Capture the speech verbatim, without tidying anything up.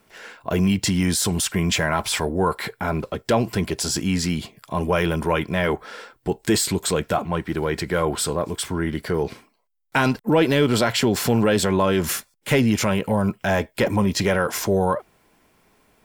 I need to use some screen sharing apps for work, and I don't think it's as easy on Wayland right now, but this looks like that might be the way to go, so that looks really cool. And right now there's actual fundraiser live. Katie, you're trying to earn, uh, get money together for